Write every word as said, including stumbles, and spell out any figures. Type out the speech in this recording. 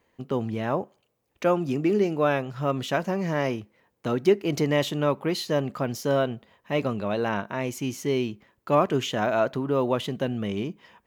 tôn giáo. Trong diễn biến liên quan, hôm sáu tháng hai, tổ chức International Christian Concern hay còn gọi là I C C có trụ sở ở thủ đô Washington, Mỹ,